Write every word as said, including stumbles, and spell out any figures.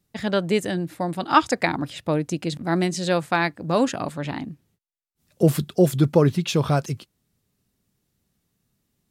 zeggen dat dit een vorm van achterkamertjespolitiek is, waar mensen zo vaak boos over zijn. Of, het, of de politiek zo gaat, ik